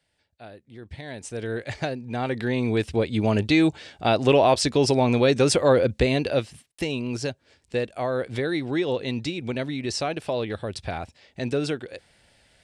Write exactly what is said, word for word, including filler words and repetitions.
Uh, your parents that are not agreeing with what you want to do, uh, little obstacles along the way. Those are a band of things that are very real indeed whenever you decide to follow your heart's path. And those are